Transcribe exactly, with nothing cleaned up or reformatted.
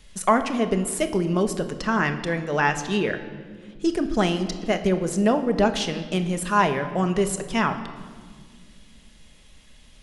Archer had been sickly most of the time during the last year. He complained that there was no reduction in his hire on this account.